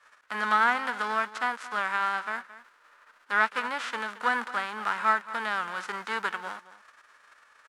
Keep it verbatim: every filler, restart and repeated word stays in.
In the mind of the Lord Chancellor, however, the recognition of Gwynplaine by Hardquanonne was indubitable.